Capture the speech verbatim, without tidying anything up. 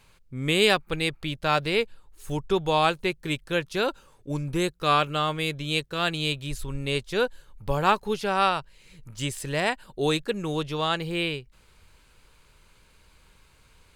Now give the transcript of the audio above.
में अपने पिता दे फुटबाल ते क्रिकट च उं'दे कारनामें दियें क्हानियें गी सुनने च बड़ा खुश हा जिसलै ओह् इक नौजवान हे।